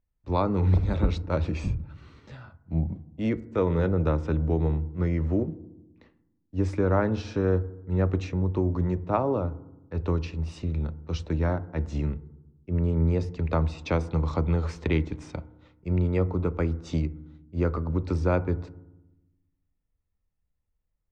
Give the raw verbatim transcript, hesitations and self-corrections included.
планы у меня рождались. И в целом, наверное, да, с альбомом «Наяву». Если раньше меня почему-то угнетало это очень сильно, то, что я один, и мне не с кем там сейчас на выходных встретиться, и мне некуда пойти, и я как будто запят